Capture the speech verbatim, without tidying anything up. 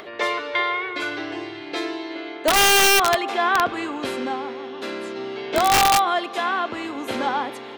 Только бы узнать, только бы узнать,